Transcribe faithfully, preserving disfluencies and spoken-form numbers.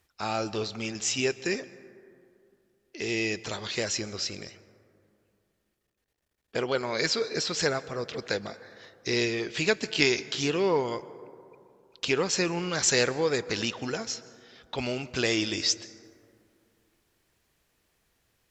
al dos mil siete eh, trabajé haciendo cine. Pero bueno, eso, eso será para otro tema. Eh, fíjate que quiero, quiero hacer un acervo de películas como un playlist.